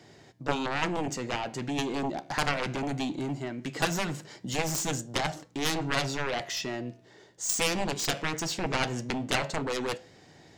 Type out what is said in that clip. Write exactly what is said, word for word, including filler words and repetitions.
belonging to God, to be in, have our identity in him. Because of Jesus' death and resurrection, sin, which separates us from God, has been dealt away with.